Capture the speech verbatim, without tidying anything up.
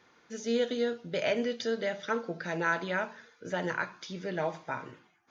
Serie beendete der Franko-Kanadier seine aktive Laufbahn.